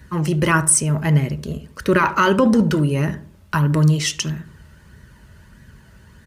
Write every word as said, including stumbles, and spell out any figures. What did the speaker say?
wibrację energii, która albo buduje, albo niszczy.